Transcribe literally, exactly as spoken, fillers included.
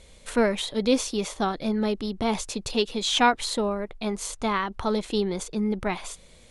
First, Odysseus thought it might be best to take his sharp sword and stab Polyphemus in the breast.